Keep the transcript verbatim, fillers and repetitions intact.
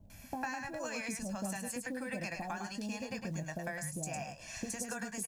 Five Employers is most sensitive recruiter. Get a quality candidate within the first day. Just go to this